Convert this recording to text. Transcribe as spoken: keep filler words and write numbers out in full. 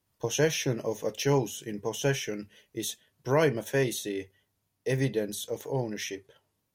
Possession of a chose in possession is "prima facie" evidence of ownership.